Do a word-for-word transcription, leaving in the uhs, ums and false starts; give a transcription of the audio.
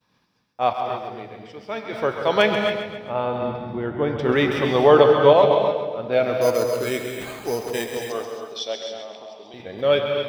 after the meeting. So thank you for coming, and we're going to read from the Word of God, and then our brother Craig will take over the second half of the meeting. Now,